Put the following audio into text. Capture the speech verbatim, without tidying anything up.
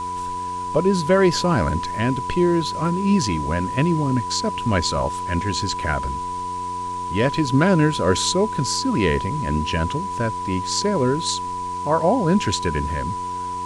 but is very silent and appears uneasy when anyone except myself enters his cabin. Yet his manners are so conciliating and gentle that the sailors are all interested in him,